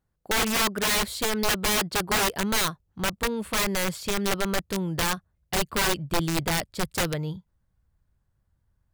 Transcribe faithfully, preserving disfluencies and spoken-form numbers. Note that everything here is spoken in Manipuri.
ꯀꯣꯔꯤꯌꯣꯒ꯭ꯔꯥꯐ ꯁꯦꯝꯂꯕ ꯖꯒꯣꯏ ꯑꯃ ꯃꯄꯨꯡ ꯐꯥꯅ ꯁꯦꯝꯂꯕ ꯃꯇꯨꯡꯗ ꯑꯩꯈꯣꯏ ꯗꯤꯜꯂꯤꯗ ꯆꯠꯆꯕꯅꯤ꯫